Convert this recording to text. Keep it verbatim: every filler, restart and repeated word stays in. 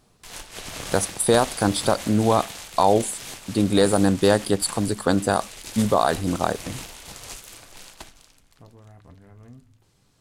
Das Pferd kann statt nur auf den gläsernen Berg jetzt konsequenter überall hinreiten.